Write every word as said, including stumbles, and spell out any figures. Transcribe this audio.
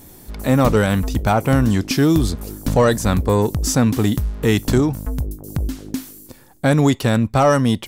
another empty pattern you choose, for example simply A two, and we can parameter